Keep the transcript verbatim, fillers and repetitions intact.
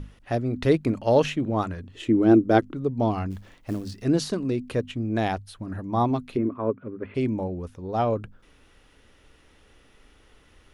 Having taken all she wanted, she ran back to the barn and was innocently catching gnats when her mama came out of the haymow with a loud